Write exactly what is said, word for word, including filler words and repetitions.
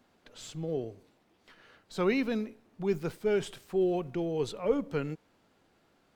small. So even with the first four doors open,